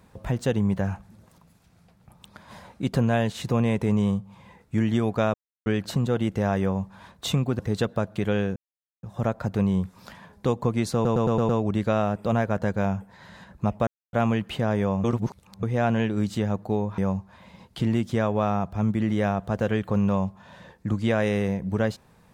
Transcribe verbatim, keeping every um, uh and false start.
팔 절입니다. 이튿날 시돈에 되니 율리오가 를 친절히 대하여 친구들 대접받기를 허락하더니 또 거기서 우리가 떠나가다가 맞바람을 피하여 해안을 의지하고 길리기아와 밤빌리아 바다를 건너 루기아의 무라시